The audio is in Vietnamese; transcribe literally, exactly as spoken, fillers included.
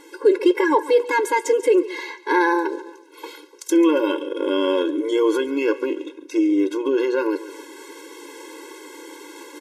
khuyến khích các học viên tham gia chương trình? À... Tức là uh, nhiều doanh nghiệp ấy, thì chúng tôi thấy rằng là